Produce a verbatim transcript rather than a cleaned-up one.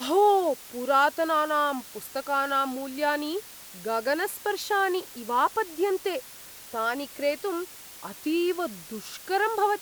अहो, पुरातनानां पुस्तकानां मूल्यानि गगनस्पर्शानि इवापद्यन्ते। तानि क्रेतुम् अतीव दुष्करं भवति।